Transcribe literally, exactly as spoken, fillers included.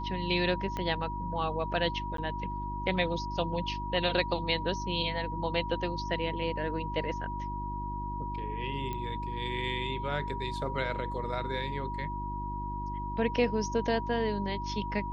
hecho un libro que se llama como Agua para Chocolate, que me gustó mucho. Te lo recomiendo si en algún momento te gustaría leer algo interesante. Ok, ¿de qué iba? ¿Qué te hizo pre- recordar de ahí o qué? Porque justo trata de una chica